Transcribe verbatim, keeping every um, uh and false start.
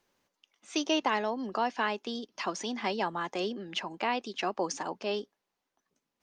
司機大佬唔該快啲，頭先喺油麻地吳松街跌左部手機